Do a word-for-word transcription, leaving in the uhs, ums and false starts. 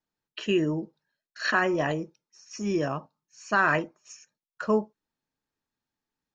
ciw, chaeau, suo, saets, cowp.